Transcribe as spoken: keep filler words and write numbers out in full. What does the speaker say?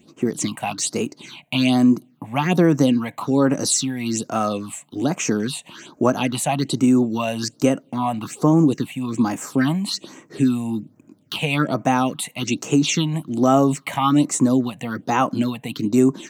here at Saint Cloud State. And rather than record a series of lectures, what I decided to do was get on the phone with a few of my friends who care about education, love comics, know what they're about, know what they can do,